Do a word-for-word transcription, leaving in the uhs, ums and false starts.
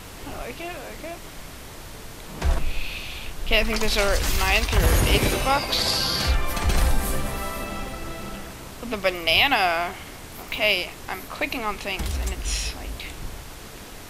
I like it, I like it. Okay, I think these are ninth or eighth bucks. The banana. Okay, I'm clicking on things and it's like